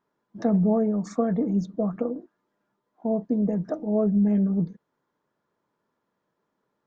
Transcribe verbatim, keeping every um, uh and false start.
The boy offered his bottle, hoping that the old man would.